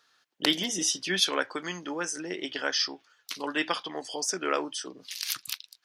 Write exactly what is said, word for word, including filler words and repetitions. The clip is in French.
L'église est située sur la commune d'Oiselay-et-Grachot, dans le département français de la Haute-Saône.